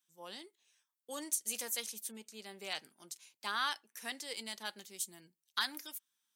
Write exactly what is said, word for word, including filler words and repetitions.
wollen und sie tatsächlich zu Mitgliedern werden. Und da könnte in der Tat natürlich ein Angriff